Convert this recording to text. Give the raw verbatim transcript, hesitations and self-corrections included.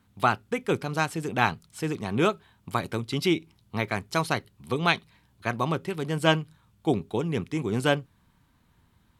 và tích cực tham gia xây dựng Đảng, xây dựng nhà nước và hệ thống chính trị ngày càng trong sạch, vững mạnh, gắn bó mật thiết với nhân dân, củng cố niềm tin của nhân dân.